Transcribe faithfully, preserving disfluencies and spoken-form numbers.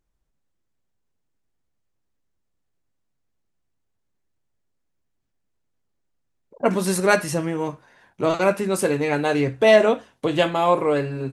Pero pues es gratis, amigo. Lo gratis no se le niega a nadie, pero pues ya me ahorro el,